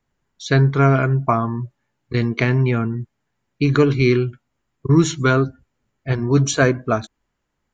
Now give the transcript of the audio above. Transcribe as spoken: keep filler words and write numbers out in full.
Central and Palm, then Canyon, Eagle Hill, Roosevelt, and Woodside Plaza.